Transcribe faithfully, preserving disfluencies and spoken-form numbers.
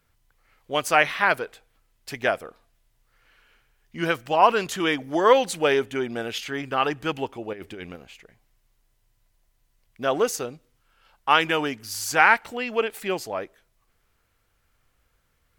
once I have it together. You have bought into a world's way of doing ministry, not a biblical way of doing ministry. Now listen, I know exactly what it feels like